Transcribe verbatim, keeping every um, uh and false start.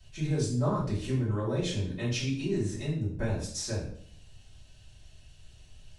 She has not a human relation, and she is in the best set.